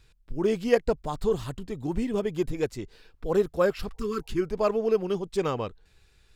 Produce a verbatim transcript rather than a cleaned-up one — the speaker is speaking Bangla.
পড়ে গিয়ে একটা পাথর হাঁটুতে গভীরভাবে গেঁথে গেছে। পরের কয়েক সপ্তাহ আর খেলতে পারবো বলে মনে হচ্ছে না আমার।